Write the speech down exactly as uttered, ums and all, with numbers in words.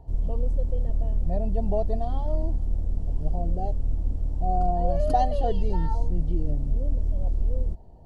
Bangus na tinapa. Meron dyan bote ng, what do you call that? Uh, Spanish sardines ni G M. Yun, masarap yun.